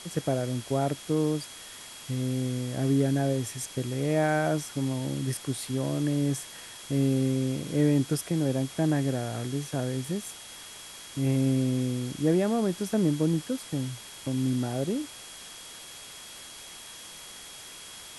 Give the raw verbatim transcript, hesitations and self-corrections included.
se separaron cuartos, eh, habían a veces peleas, como discusiones, eh, eventos que no eran tan agradables a veces. Eh, y había momentos también bonitos con, con mi madre.